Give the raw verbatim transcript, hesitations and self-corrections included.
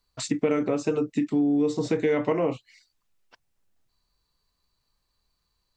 tipo, era aquela cena de tipo, eles não se a cagar para nós.